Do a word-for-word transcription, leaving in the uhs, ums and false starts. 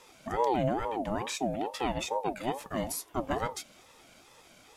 Wenn Millionen Deutschen militärischen Begriff als aberrant